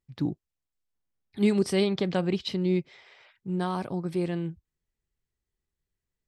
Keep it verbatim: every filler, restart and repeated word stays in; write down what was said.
doe. Nu, ik moet zeggen, ik heb dat berichtje nu naar ongeveer een